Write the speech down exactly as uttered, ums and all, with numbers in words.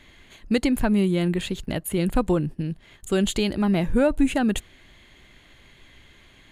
mit dem familiären Geschichtenerzählen verbunden. So entstehen immer mehr Hörbücher mit